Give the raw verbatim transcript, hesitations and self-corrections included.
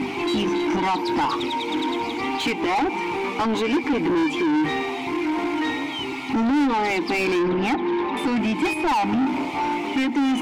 Искрота. Читает Анжелика Дмитриевна. Было это или нет, судите сами. Это